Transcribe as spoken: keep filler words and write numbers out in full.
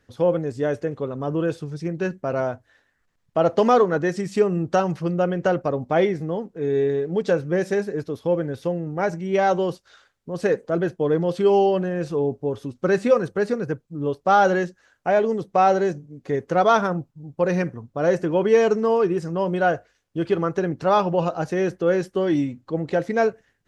jóvenes ya estén con la madurez suficiente para, para tomar una decisión tan fundamental para un país, ¿no? Eh, muchas veces estos jóvenes son más guiados, no sé, tal vez por emociones o por sus presiones, presiones de los padres. Hay algunos padres que trabajan, por ejemplo, para este gobierno y dicen, no, mira, yo quiero mantener mi trabajo, vos haces esto, esto, y como que al final